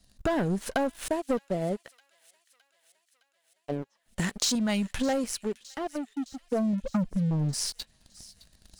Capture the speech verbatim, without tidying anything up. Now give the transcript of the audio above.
both a feather bed that she may place whichever she prefers uppermost.